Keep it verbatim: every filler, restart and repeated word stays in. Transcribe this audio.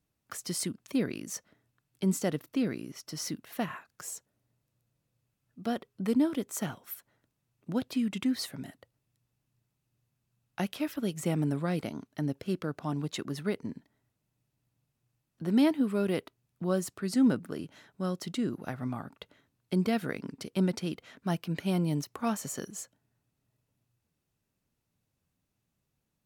to suit theories, instead of theories to suit facts. But the note itself, what do you deduce from it? I carefully examined the writing and the paper upon which it was written. The man who wrote it was presumably well-to-do, I remarked, endeavoring to imitate my companion's processes.